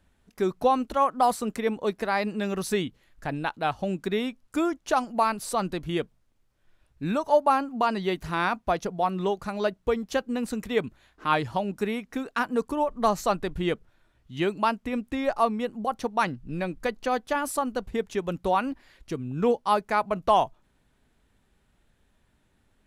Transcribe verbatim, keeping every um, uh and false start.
គឺគាំទ្រដល់សង្គ្រាមអ៊ុយក្រែននិងរុស្ស៊ីខណៈដែលហុងគ្រីគឺចង់បានសន្តិភាពលោកអូបានបាននិយាយថាបច្ចុប្បន្នលោកខាងលិចពេញចិត្តនឹងសង្គ្រាមហើយហុងគ្រីគឺអនុគ្រោះដល់សន្តិភាពយើងបានទាមទារឲ្យមានបទច្បាញ់និងកិច្ចចរចាសន្តិភាពជាបន្ទាន់ជំនួសឲ្យការបន្ត